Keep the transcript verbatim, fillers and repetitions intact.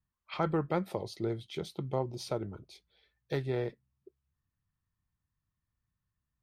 "Hyperbenthos" lives just above the sediment, aka